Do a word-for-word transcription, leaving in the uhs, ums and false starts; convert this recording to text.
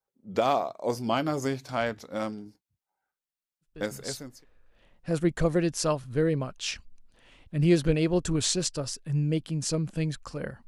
da aus meiner Sicht halt ähm, es essentiell has recovered itself very much, and he has been able to assist us in making some things clear.